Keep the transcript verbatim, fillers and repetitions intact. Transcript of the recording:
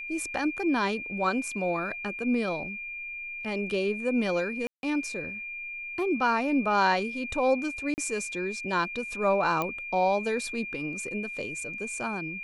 He spent the night once more at the mill, and gave the miller his answer. And by and by he told the three sisters not to throw out all their sweepings in the face of the sun.